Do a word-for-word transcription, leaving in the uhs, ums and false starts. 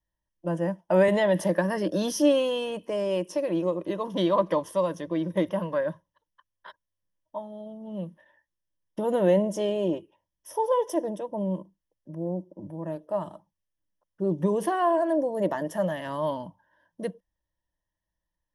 맞아요. 아 왜냐면 제가 사실 이 시대의 책을 읽어 읽어 본 게 이거밖에 없어 가지고 이거 얘기한 거예요. 어. 저는 왠지 소설책은 쪼금 뭐 뭐랄까 그 묘사하는 부분이 많잖아요. 근데